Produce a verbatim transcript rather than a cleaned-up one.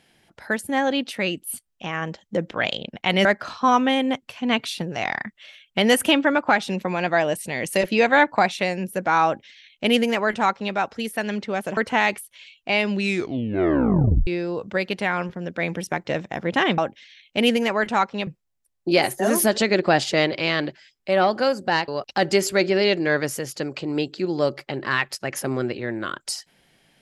personality traits and the brain. And is there a common connection there? And this came from a question from one of our listeners. So if you ever have questions about anything that we're talking about, please send them to us at Vortex, and we do break it down from the brain perspective every time. About anything that we're talking about. Yes, this is such a good question. And it all goes back to a dysregulated nervous system can make you look and act like someone that you're not.